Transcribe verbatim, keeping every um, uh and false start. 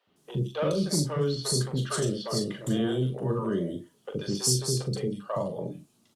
It does impose some constraints on command ordering, but this isn't a big problem.